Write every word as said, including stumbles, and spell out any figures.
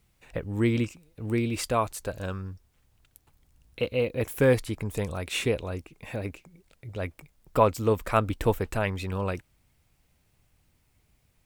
it really, really starts to um. It, it, at first, you can think like shit, like like like God's love can be tough at times, you know, like.